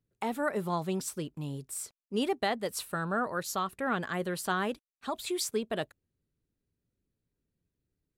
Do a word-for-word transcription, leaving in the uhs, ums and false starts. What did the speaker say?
Ever-evolving sleep needs. Need a bed that's firmer or softer on either side? Helps you sleep at a